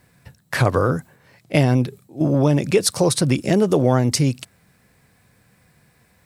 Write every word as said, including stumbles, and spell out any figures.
cover. And when it gets close to the end of the warranty,